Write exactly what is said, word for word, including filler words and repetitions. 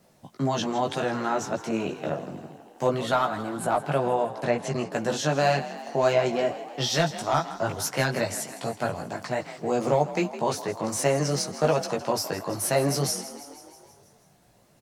možemo otvoreno nazvati ponižavanjem zapravo predsjednika države koja je žrtva ruske agresije. To je prvo. Dakle, u Europi postoji konsenzus, u Hrvatskoj postoji konsenzus